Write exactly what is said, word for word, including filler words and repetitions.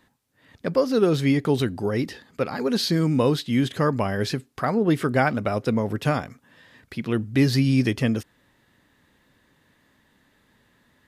Now, both of those vehicles are great, but I would assume most used car buyers have probably forgotten about them over time. People are busy, they tend to